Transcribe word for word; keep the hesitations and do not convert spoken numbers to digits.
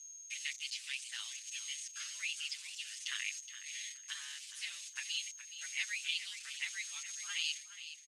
connected to myself in this crazy tumultuous time. Um, so, I mean, from every angle, from every walk of life,